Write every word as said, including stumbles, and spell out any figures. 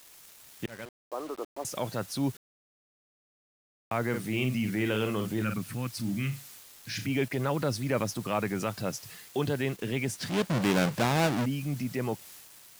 Ja, ganz spannend. Das passt auch dazu. Die Frage, wen die Wählerinnen und Wähler bevorzugen, spiegelt genau das wider, was du gerade gesagt hast. Unter den registrierten Wählern, da liegen die Demokraten